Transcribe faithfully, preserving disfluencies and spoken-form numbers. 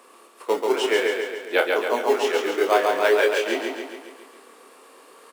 V konkursie, jak to v konkursie vybývají nejlepší,